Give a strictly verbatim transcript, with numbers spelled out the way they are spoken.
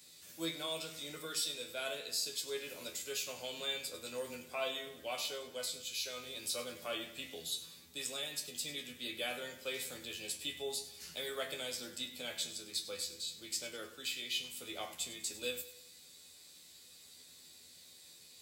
We acknowledge that the University of Nevada is situated on the traditional homelands of the Northern Paiute, Washoe, Western Shoshone, and Southern Paiute peoples. These lands continue to be a gathering place for Indigenous peoples, and we recognize their deep connections to these places. We extend our appreciation for the opportunity to live